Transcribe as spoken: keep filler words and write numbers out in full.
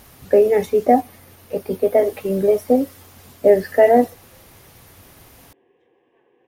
Behin hasita, etiketak ingelesez, euskaraz...